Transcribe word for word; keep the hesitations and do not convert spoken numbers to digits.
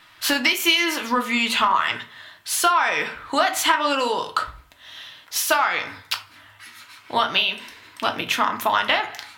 So this is review time. So let's have a little look. So let me let me try and find it.